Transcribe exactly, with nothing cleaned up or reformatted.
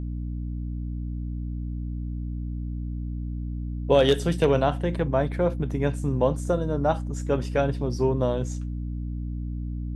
Boah, jetzt wo ich darüber nachdenke, Minecraft mit den ganzen Monstern in der Nacht ist, glaube ich, gar nicht mal so nice.